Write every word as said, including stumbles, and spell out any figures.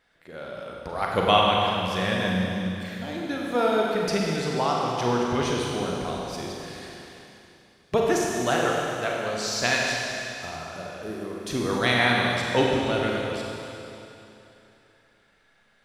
Uh, Barack Obama comes in and kind of uh, continues a lot of George Bush's foreign policies. But this letter that was sent uh, to Iran, or this open letter that was